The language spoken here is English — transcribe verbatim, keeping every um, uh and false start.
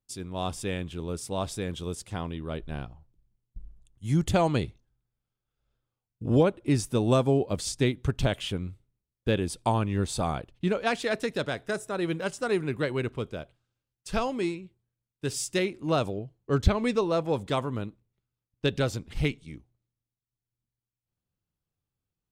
in Los Angeles, Los Angeles County right now. You tell me, what is the level of state protection that is on your side? You know, actually, I take that back. That's not even that's not even a great way to put that. Tell me the state level, or tell me the level of government that doesn't hate you.